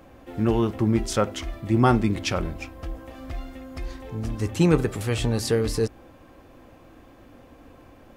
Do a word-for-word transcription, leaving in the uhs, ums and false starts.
in order to meet such demanding challenge. The team of the professional services